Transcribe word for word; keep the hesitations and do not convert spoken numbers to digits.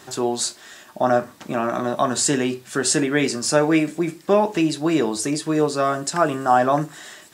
tools on a you know on a, on a silly for a silly reason. So we've we've bought these wheels. These wheels are entirely nylon.